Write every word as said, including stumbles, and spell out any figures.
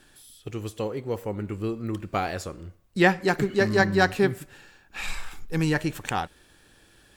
Så du forstår ikke hvorfor, men du ved nu, det bare er sådan? Ja, jeg, jeg, jeg, jeg, jeg kan... Jamen, jeg kan ikke forklare det.